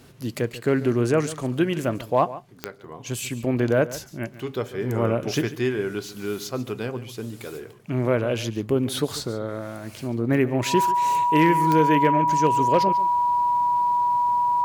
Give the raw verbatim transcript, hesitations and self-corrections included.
dit Capicole de Lozère jusqu'en deux mille vingt-trois. Exactement. Je suis bon des dates. Tout à fait, voilà. euh, pour j'ai... fêter le, le, le centenaire du syndicat d'ailleurs. Voilà, j'ai des bonnes sources euh, qui m'ont donné les bons chiffres. Et vous avez également plusieurs ouvrages en